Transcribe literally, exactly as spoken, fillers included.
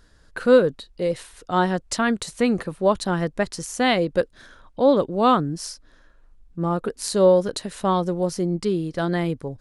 Could, if I had time to think of what I had better say, but all at once Margaret saw that her father was indeed unable.